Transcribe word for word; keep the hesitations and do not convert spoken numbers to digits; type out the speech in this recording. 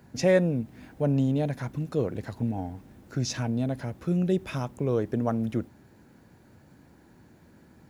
เช่นวันนี้เนี่ยนะครับเพิ่งเกิดเลยค่ะคุณหมอคือฉันเนี่ยนะครับเพิ่งได้พักเลยเป็นวันหยุด